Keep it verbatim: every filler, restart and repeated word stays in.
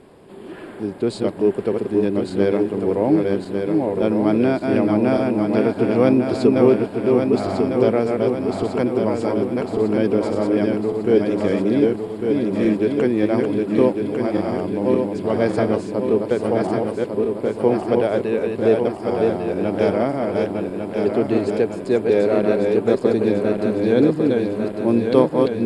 itu selaku Ketua Pertujuan Daerah Temurong dan mana yang mana antara tujuan tersebut antara pasukan kebangsaan Brunei Darussalam yang ketiga ini diwujudkan ialah untuk sebagai salah satu platform kepada adik-adik negara itu di setiap-setiap daerah dan setiap pertujuan untuk